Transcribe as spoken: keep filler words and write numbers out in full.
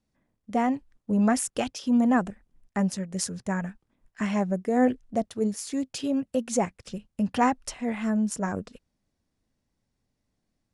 "Then we must get him another," answered the Sultana. "I have a girl that will suit him exactly," and clapped her hands loudly.